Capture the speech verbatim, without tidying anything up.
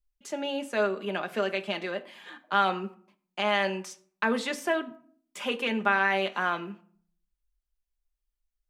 to me. So, you know, I feel like I can't do it. Um, and I was just so taken by um,